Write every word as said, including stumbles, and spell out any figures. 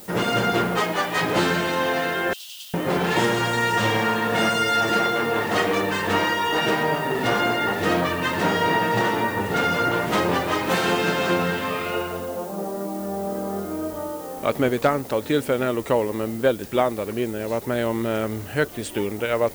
Jag har varit med vid ett antal tillfällen i den här lokalen med väldigt blandade minnen. Jag har varit med om eh, högtidsstunder, jag har varit